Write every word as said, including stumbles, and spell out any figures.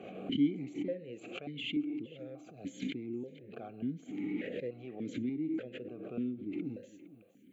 He extended his friendship to us as fellow Gunners, and he was very comfortable with us.